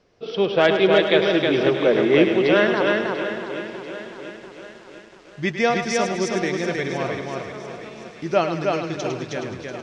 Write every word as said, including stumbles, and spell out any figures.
Society में कैसे behave करे यही पूछना है ना। വിദ്യാർത്ഥി സമൂഹത്തിൽ എങ്ങനെ പെരുമാറും ഇതാണ് നിങ്ങൾക്ക് ചോദിക്കാനുള്ളത്.